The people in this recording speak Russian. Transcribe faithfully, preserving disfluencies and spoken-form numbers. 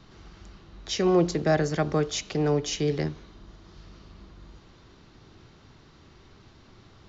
чему тебя разработчики научили